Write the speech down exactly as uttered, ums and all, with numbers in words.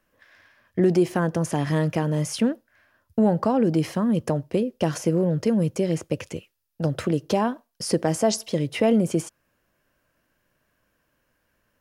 Le défunt attend sa réincarnation, ou encore le défunt est en paix car ses volontés ont été respectées. Dans tous les cas, ce passage spirituel nécessite